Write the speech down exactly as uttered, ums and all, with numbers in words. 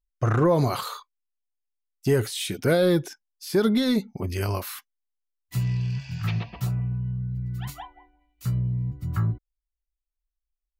Промах. Текст читает Сергей Уделов.